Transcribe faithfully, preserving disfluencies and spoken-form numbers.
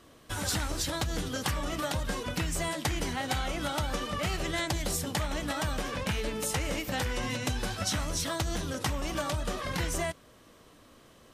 Çağırlı toylar, güzeldir her aylar, evlenir subaylar, elim seyferi. Çal çağırlı toylar, güzel.